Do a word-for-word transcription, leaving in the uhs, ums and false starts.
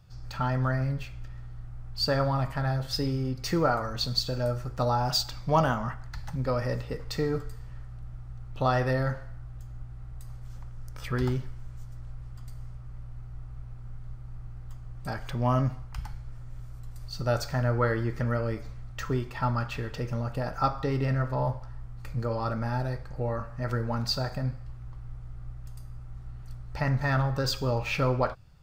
time range. Say I want to kind of see two hours instead of the last one hour. And go ahead, hit two, apply there, three, back to one. So that's kind of where you can really tweak how much you're taking a look at. Update interval can go automatic or every one second. Pen panel, this will show what